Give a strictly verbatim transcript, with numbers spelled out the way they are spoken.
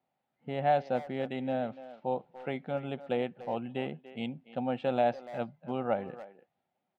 He has appeared in a fo- frequently played holiday in commercial as a bull rider.